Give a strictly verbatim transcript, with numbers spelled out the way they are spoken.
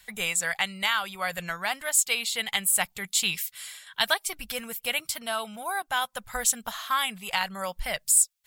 Stargazer, and now you are the Narendra Station and Sector Chief. I'd like to begin with getting to know more about the person behind the Admiral Pips.